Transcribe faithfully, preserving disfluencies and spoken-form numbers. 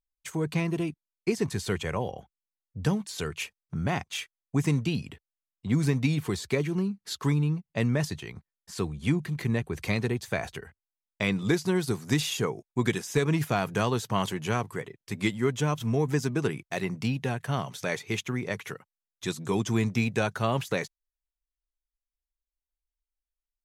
for a candidate isn't to search at all. Don't search, match with Indeed. Use Indeed for scheduling, screening, and messaging so you can connect with candidates faster. And listeners of this show will get a seventy-five dollars sponsored job credit to get your jobs more visibility at Indeed.com slash History Extra. Just go to Indeed.com slash